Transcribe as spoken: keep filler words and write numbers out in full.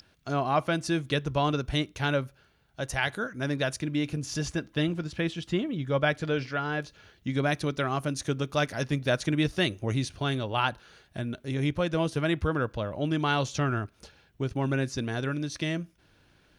you know, offensive, get the ball into the paint kind of attacker, and I think that's going to be a consistent thing for this Pacers team. You go back to those drives, you go back to what their offense could look like. I think that's going to be a thing where he's playing a lot, and you know, he played the most of any perimeter player. Only Miles Turner with more minutes than Mathurin in this game.